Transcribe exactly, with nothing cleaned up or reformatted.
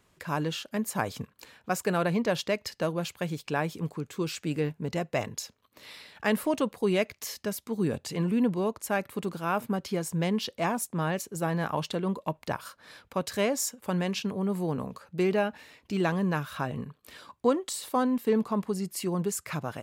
Musikalisch ein Zeichen. Was genau dahinter steckt, darüber spreche ich gleich im Kulturspiegel mit der Band. Ein Fotoprojekt, das berührt. In Lüneburg zeigt Fotograf Matthias Mensch erstmals seine Ausstellung Obdach. Porträts von Menschen ohne Wohnung. Bilder, die lange nachhallen. Und von Filmkomposition bis Kabarett.